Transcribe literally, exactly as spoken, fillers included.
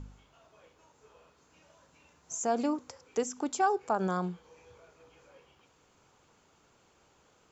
салют ты скучал по нам